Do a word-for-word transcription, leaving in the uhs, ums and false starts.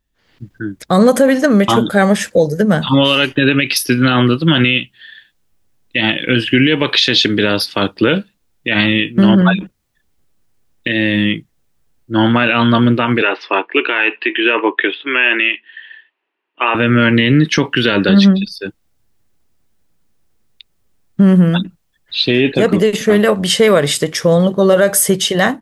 Hı. Anlatabildim mi? Çok Tam, karmaşık oldu, değil mi? tam olarak ne demek istediğini anladım. Hani yani özgürlüğe bakış açım biraz farklı. Yani Hı hı. normal e, normal anlamından biraz farklı. Gayet de güzel bakıyorsun ve yani A V M örneğini çok güzeldi Hı hı. açıkçası. Hı hı. Şeye Ya bir takıldım. de şöyle bir şey var, işte çoğunluk olarak seçilen